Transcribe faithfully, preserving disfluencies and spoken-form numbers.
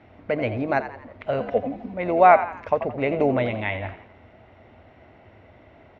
เป็นอย่างนี้มาเออผมไม่รู้ว่าเขาถูกเลี้ยงดูมายังไงนะ